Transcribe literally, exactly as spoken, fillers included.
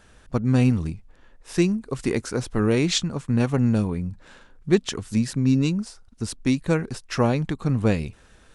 But mainly, think of the exasperation of never knowing which of these meanings the speaker is trying to convey.